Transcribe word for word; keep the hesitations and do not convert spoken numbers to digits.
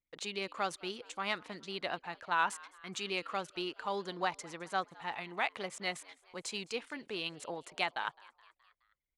Julia Crosby, triumphant leader of her class, and Julia Crosby, cold and wet as a result of her own recklessness, were two different beings altogether.